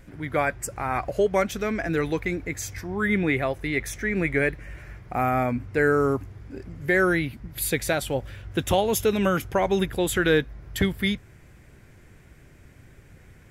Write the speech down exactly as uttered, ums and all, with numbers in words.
We've got uh, a whole bunch of them, and they're looking extremely healthy, extremely good. Um, they're very successful. The tallest of them are probably closer to two feet.